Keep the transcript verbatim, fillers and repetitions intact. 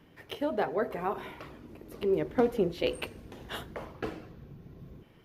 Killed that workout. Give me a protein shake.